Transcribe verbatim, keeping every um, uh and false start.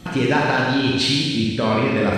Ti è data dieci vittorie della